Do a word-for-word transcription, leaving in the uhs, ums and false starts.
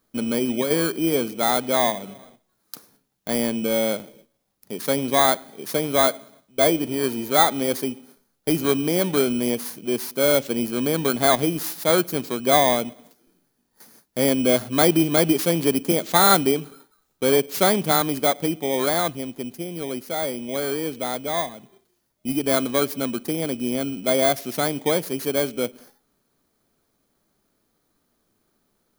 to me, where is thy God? And uh, it seems like it seems like David here, as he's writing this, he, he's remembering this this stuff, and he's remembering how he's searching for God. And uh, maybe maybe it seems that he can't find him, but at the same time, he's got people around him continually saying, where is thy God? You get down to verse number ten again, they ask the same question. He said, as the